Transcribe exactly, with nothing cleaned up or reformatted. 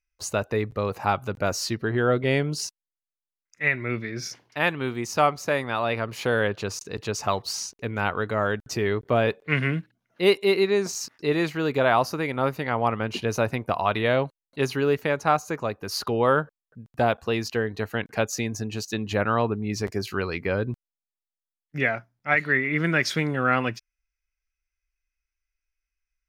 that they both have the best superhero games and movies and movies. So I'm saying that, like, I'm sure it just it just helps in that regard too. But mm-hmm. it, it it is it is really good. I also think another thing I want to mention is I think the audio is really fantastic. Like the score that plays during different cutscenes and just in general, the music is really good. Yeah, I agree. Even like swinging around, like